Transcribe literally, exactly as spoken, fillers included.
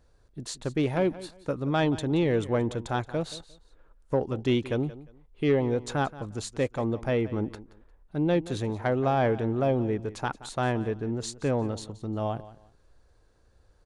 "It's to be hoped that the mountaineers won't attack us," thought the deacon, hearing the tap of the stick on the pavement, and noticing how loud and lonely the tap sounded in the stillness of the night.